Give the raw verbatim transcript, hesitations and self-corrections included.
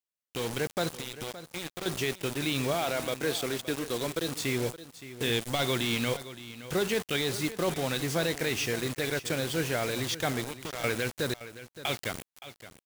dovrei partire il progetto di lingua araba presso l'Istituto Comprensivo eh, Bagolino, progetto che si propone di fare crescere l'integrazione sociale e gli scambi culturali del territorio al Camerino.